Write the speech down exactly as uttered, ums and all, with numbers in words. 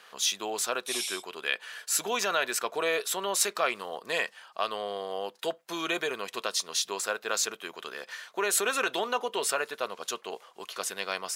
指導されてるということですごいじゃないですか。これその世界のね、あのー、トップレベルの人たちの指導されてらっしゃるということで、これそれぞれどんなことをされてたのかちょっとお聞かせ願います